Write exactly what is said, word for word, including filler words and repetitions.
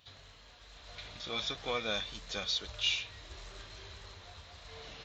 It's also called a heater switch.